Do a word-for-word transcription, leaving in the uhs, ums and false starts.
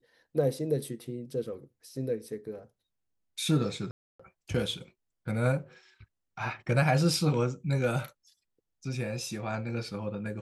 耐心的去听这首新的一些歌。是的，是的，确实，可能，哎，可能还是适合那个之前喜欢那个时候的那个